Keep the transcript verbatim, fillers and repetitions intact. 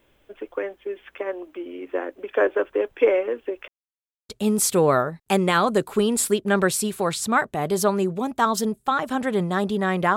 Consequences can be that because of their peers, they can in-store. And now the Queen Sleep Number C four Smart Bed is only one thousand five hundred ninety-nine dollars.